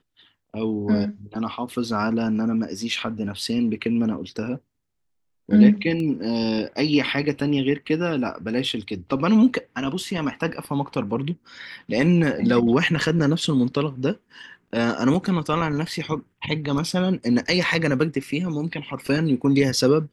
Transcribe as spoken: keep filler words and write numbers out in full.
او ان امم. انا احافظ على ان انا ما اذيش حد نفسيا بكلمة انا قلتها. امم. ولكن آه، اي حاجة تانية غير كده لا، بلاش الكده. طب انا ممكن، انا بصي انا محتاج افهم اكتر برضو، لان لو احنا خدنا نفس المنطلق ده، آه، انا ممكن اطلع لنفسي حج- حجة مثلا ان اي حاجة انا بكذب فيها ممكن حرفيا يكون ليها سبب.